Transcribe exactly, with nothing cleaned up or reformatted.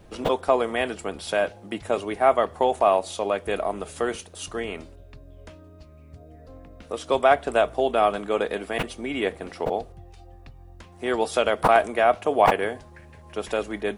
There's no color management set because we have our profile selected on the first screen. Let's go back to that pull down and go to Advanced Media Control. Here we'll set our pattern gap to wider, just as we did